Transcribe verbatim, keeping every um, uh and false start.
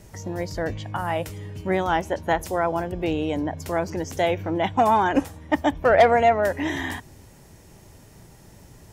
In research, I realized that that's where I wanted to be, and that's where I was going to stay from now on, forever and ever.